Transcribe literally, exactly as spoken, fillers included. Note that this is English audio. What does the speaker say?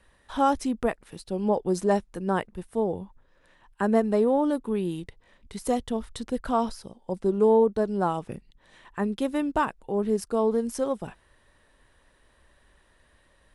hearty breakfast on what was left the night before, and then they all agreed to set off to the castle of the Lord Dunlavin and give him back all his gold and silver.